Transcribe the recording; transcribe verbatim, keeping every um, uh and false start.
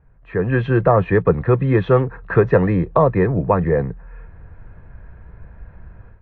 全日制大学本科毕业生可奖励 二点五万元。